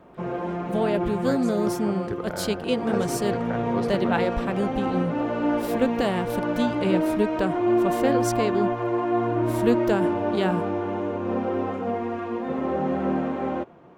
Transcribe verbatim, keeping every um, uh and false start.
Hvor jeg blev ved med sådan at tjekke ind med mig selv, da det var, jeg pakkede bilen. Flygter jeg, fordi at jeg flygter fra fællesskabet? Flygter jeg